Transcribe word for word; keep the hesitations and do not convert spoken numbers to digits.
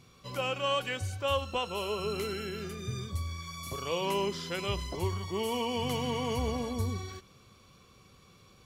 дороге столбовой, брошена в пургу.